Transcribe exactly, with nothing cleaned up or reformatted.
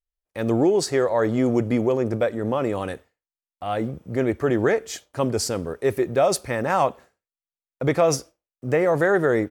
And the rules here are you would be willing to bet your money on it. Uh, you're going to be pretty rich come December if it does pan out, because they are very, very